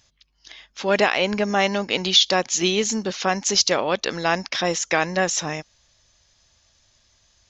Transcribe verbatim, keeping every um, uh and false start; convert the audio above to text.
Vor der Eingemeindung in die Stadt Seesen befand sich der Ort im Landkreis Gandersheim.